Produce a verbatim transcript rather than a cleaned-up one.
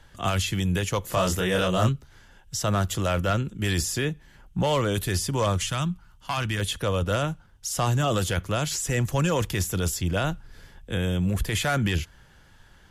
arşivinde çok fazla yer alan sanatçılardan birisi. Mor ve Ötesi bu akşam Harbiye Açık Hava'da sahne alacaklar. Senfoni orkestrasıyla e, muhteşem bir